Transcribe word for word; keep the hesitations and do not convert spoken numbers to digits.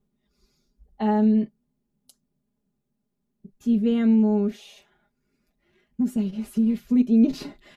Um, tivemos, não sei, assim, as folhetinhas